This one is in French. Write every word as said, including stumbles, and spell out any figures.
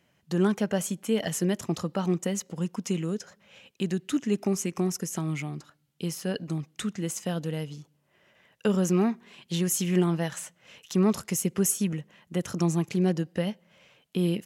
de l'incapacité à se mettre entre parenthèses pour écouter l'autre et de toutes les conséquences que ça engendre, et ce, dans toutes les sphères de la vie. Heureusement, j'ai aussi vu l'inverse, qui montre que c'est possible d'être dans un climat de paix et